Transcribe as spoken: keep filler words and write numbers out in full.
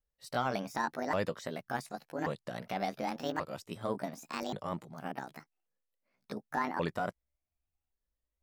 Starling saapui laitokselle kasvot punoittain käveltyään rivakasti Hogan's Alleyn ampumaradalta. Tukkaan oli tar...